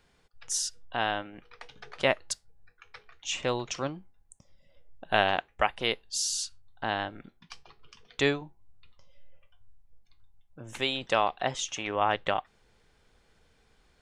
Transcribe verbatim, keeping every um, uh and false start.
Let's um, get children uh, brackets um, do v.sgui dot